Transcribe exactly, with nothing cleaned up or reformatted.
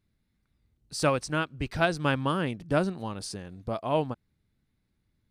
So it's not because my mind doesn't want to sin, but oh my